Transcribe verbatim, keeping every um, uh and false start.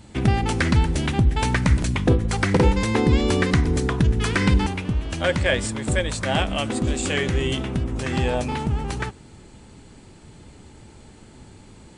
Okay, so we've finished now. I'm just going to show you the, the um,